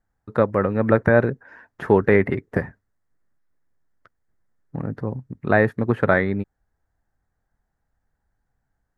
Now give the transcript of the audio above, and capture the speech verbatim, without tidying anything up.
कब बढ़ूंगा, अब लगता है यार छोटे ही ठीक थे। मैं तो लाइफ में कुछ रहा ही नहीं।